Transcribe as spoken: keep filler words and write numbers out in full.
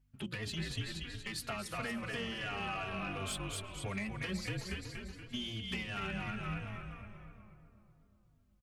Tu tesis, estás frente a los ponentes y te dan